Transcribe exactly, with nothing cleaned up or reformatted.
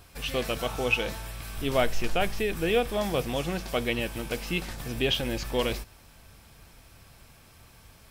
что-то похожее. Evaxi Taxi дает вам возможность погонять на такси с бешеной скоростью.